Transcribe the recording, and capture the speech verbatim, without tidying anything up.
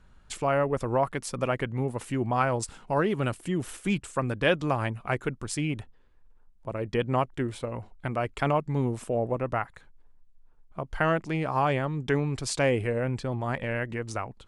flyer with a rocket so that I could move a few miles, or even a few feet from the deadline, I could proceed. But I did not do so, and I cannot move forward or back. Apparently I am doomed to stay here until my air gives out.